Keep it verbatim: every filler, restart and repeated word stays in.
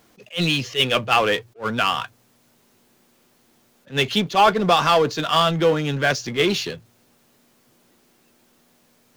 anything about it or not. And they keep talking about how it's an ongoing investigation.